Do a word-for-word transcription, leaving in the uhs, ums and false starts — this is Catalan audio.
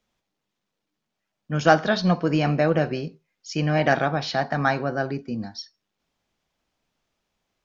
Nosaltres no podíem beure vi si no era rebaixat amb aigua de litines.